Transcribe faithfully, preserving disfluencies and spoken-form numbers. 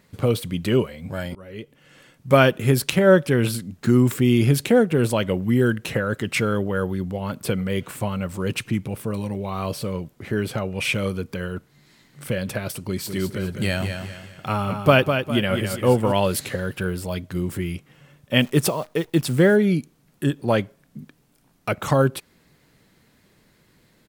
supposed to be doing. Right. Right. But his character's goofy. His character is like a weird caricature where we want to make fun of rich people for a little while. So here's how we'll show that they're fantastically stupid. stupid. Yeah. yeah. Uh, but, but, but, you know, you his, know overall, his character is like goofy. And it's it's very it, like a cartoon